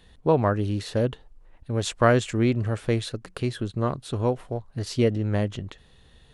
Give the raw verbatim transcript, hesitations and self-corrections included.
"Well, Marty," he said, and was surprised to read in her face that the case was not so hopeful as he had imagined.